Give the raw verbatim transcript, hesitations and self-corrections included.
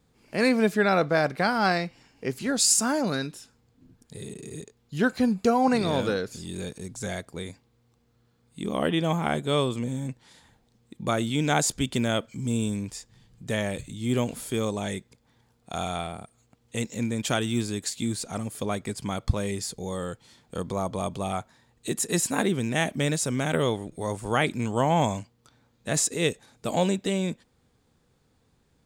And even if you're not a bad guy, if you're silent, it, you're condoning yeah, all this. Yeah, exactly. You already know how it goes, man. By you not speaking up means that you don't feel like, uh, and, and then try to use the excuse, I don't feel like it's my place or or blah, blah, blah. It's it's not even that, man. It's a matter of, of right and wrong. That's it. The only thing